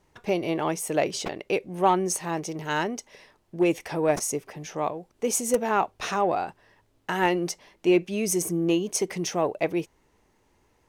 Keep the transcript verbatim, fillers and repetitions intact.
in isolation. It runs hand in hand with coercive control. This is about power, and the abusers need to control everything.